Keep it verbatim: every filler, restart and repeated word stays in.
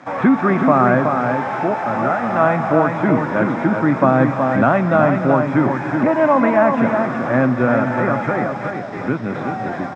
two three five, nine nine four two. That's two three five, nine nine four two. Get in on the action. And, uh, hey, I'll tell you, business is